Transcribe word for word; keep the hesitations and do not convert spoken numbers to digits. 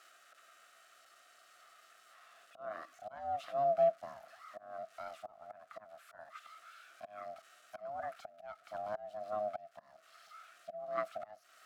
Right, so there's Home Depot. Uh, that's what we're going to cover first. And in order to get to Lowe's and Home Depot, you will have to go